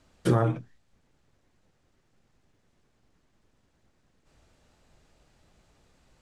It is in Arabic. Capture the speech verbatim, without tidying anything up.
معلم.